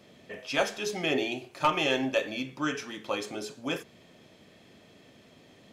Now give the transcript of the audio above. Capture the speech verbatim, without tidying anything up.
Just as many come in that need bridge replacements with